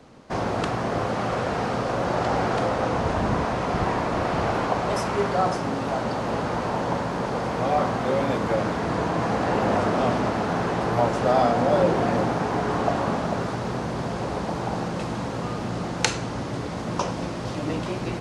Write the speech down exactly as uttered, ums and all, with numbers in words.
Esse aqui tá assim, ah, eu nem quero. Mostrar, né?